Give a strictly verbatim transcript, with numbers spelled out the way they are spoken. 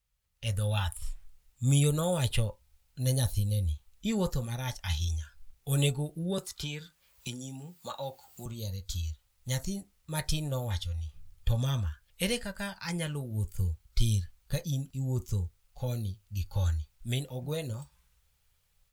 e dho wath. Miyo nowacho ne nyathine ni, iwuotho marach ahinya. Onego uwuoth tir e nyimu ma ok uriere tir. Nyathi matin nowacho ni, to mama, ere kaka anyalo wuotho tir ka in iwuotho koni gi koni? Min ogweno